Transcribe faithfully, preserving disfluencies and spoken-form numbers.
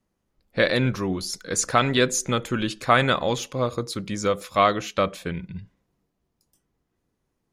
Herr Andrews, es kann jetzt natürlich keine Aussprache zu dieser Frage stattfinden.